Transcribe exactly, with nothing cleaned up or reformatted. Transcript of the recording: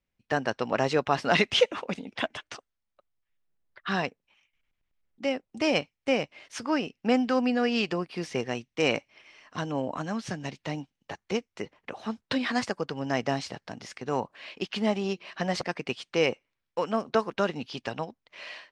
行ったんだと思う。ラジオパーソナリティの方に行ったんだと。はい。で、で、で、すごい面倒見のいい同級生がいて、あの、アナウンサーになりたいんだってって、本当に話したこともない男子だったんですけど、いきなり話しかけてきて、お、な、だ、誰に聞いたの